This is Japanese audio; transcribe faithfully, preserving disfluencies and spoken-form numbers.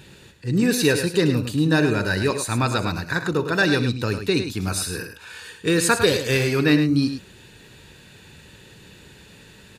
ニュースや世間の気になる話題を様々な角度から読み解いていきます。えー、さて、えー、よねんに